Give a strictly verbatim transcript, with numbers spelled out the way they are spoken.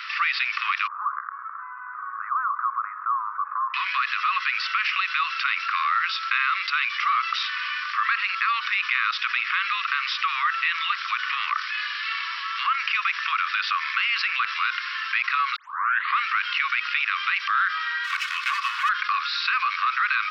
Freezing point of order. The oil company solved the problem by developing specially built tank cars and tank trucks, permitting L P gas to be handled and stored in liquid form. One cubic foot of this amazing liquid becomes one hundred cubic feet of vapor, which will do the work of seven hundred